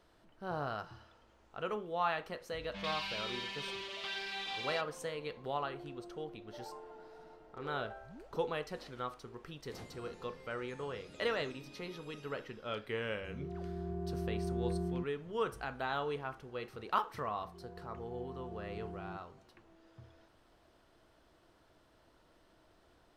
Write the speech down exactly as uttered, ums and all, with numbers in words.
I don't know why I kept saying that draft there. I mean, just the way I was saying it while I, he was talking was just, I don't know, caught my attention enough to repeat it until it got very annoying. Anyway, we need to change the wind direction again to face towards Fulrim Woods, and now we have to wait for the updraft to come all the way around.